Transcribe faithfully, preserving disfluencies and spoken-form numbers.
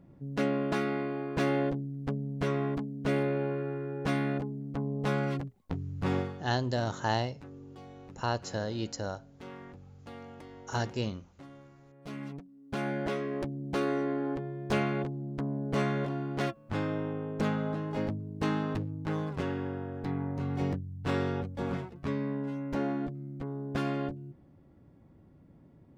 And I pat it again.